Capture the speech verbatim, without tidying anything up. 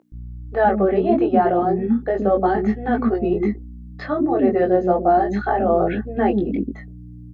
درباره دیگران قضاوت نکنید تا مورد قضاوت قرار نگیرید.